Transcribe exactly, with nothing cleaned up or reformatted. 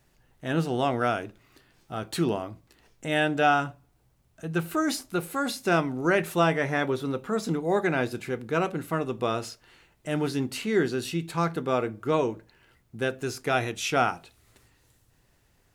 And it was a long ride, uh, too long. And uh, the first, the first um, red flag I had was when the person who organized the trip got up in front of the bus and was in tears as she talked about a goat that this guy had shot.